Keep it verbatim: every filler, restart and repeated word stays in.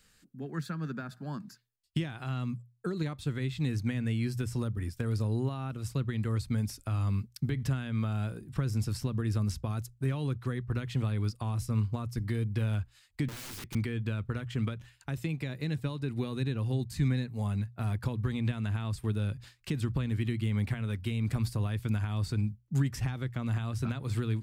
what were some of the best ones? Yeah. Um, early observation is, man, they used the celebrities. There was a lot of celebrity endorsements, um, big time uh, presence of celebrities on the spots. They all look great. Production value was awesome. Lots of good, uh, good and good uh, production. But I think uh, N F L did well. They did a whole two minute one uh, called Bringing Down the House, where the kids were playing a video game and kind of the game comes to life in the house and wreaks havoc on the house. And that was really